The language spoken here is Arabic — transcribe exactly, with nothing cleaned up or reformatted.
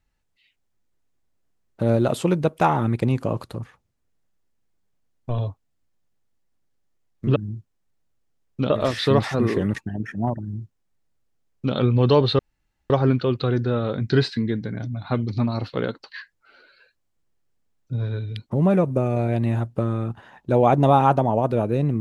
آه لا، سوليد ده بتاع ميكانيكا اكتر. اه. لا مم. لا مش بصراحة مش مش ال... مش مش عمارة يعني. لا الموضوع بصراحة اللي انت قلت عليه ده انترستنج جدا، يعني انا حابب ان انا اعرف عليه اكتر. آه، هو ماله، هبقى يعني هبقى لو قعدنا بقى قعدة مع بعض بعدين